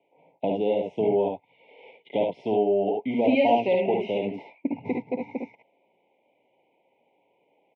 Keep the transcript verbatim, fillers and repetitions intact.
Also so, ich glaube so über zwanzig Prozent.